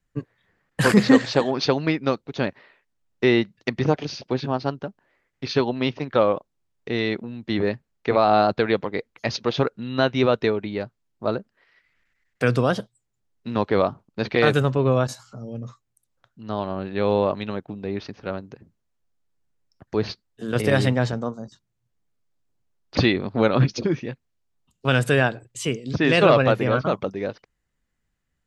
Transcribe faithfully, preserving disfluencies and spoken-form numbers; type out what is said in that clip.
Porque se- según, según mi... No, escúchame. Eh, empiezo las clases después de Semana Santa y según me dicen, claro, eh, un pibe que va a teoría, porque ese profesor nadie va a teoría, ¿vale? Pero tú vas. No que va. Es que Antes tampoco vas. Ah, bueno. no, no, yo a mí no me cunde ir, sinceramente. Pues Los tiras en eh, casa entonces. sí, bueno, estudiar. Bueno, estudiar. Sí, Sí, solo leerlo las por prácticas, encima, solo las ¿no? prácticas.